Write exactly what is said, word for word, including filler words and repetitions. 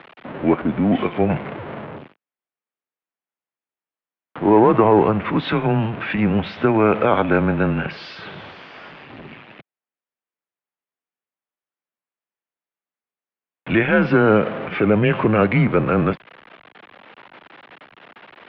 وهدوءهم ووضعوا أنفسهم في مستوى أعلى من الناس. لهذا فلم يكن عجيبا أن